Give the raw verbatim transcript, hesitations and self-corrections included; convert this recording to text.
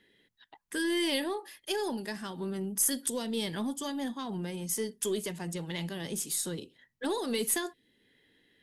对，然后因为我们刚好我们是住外面，然后住外面的话，我们也是租一间房间，我们两个人一起睡。然后我每次要